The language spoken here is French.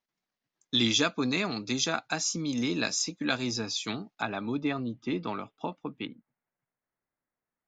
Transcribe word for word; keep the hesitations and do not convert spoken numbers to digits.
Les Japonais ont déjà assimilé la sécularisation à la modernité dans leur propre pays.